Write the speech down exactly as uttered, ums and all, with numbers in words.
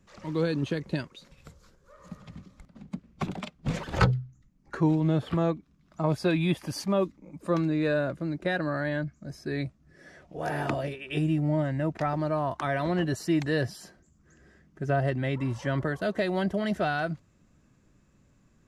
I'll go ahead and check temps. Cool, no smoke. I was so used to smoke from the uh, from the catamaran. Let's see. Wow, eighty-one, no problem at all. All right, I wanted to see this because I had made these jumpers. Okay, one twenty-five.